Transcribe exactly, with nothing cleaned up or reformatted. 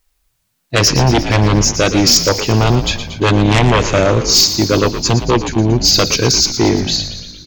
As independent studies document, the Neanderthals developed simple tools such as spears.